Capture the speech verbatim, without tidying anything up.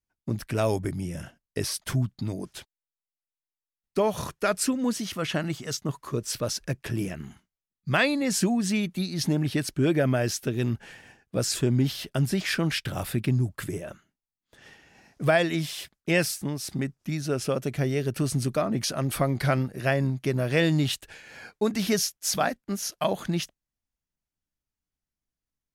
Und glaube mir, es tut Not. Doch dazu muss ich wahrscheinlich erst noch kurz was erklären. Meine Susi, die ist nämlich jetzt Bürgermeisterin, was für mich an sich schon Strafe genug wäre. Weil ich erstens mit dieser Sorte Karrieretussen so gar nichts anfangen kann, rein generell nicht, und ich es zweitens auch nicht